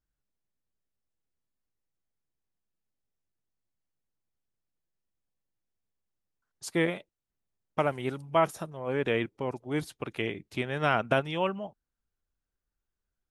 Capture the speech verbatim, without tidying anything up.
Es que para mí el Barça no debería ir por Wirtz porque tienen a Dani Olmo